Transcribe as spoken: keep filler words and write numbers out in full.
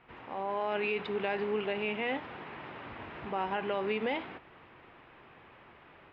और ये झूला झूल रहे हैं बाहर लॉबी में।